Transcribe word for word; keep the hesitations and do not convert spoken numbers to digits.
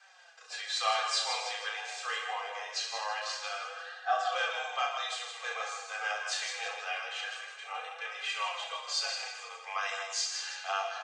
The two sides, Swansea winning three one against Forest. Uh, elsewhere, more bad news from Plymouth. They're now two nil down at Sheffield United. Billy Sharp's got the second for the Blades. Uh,